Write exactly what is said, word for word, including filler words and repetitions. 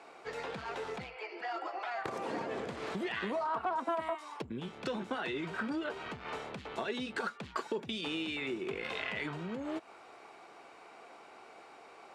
うわ三笘えぐっ。あいかっこいい。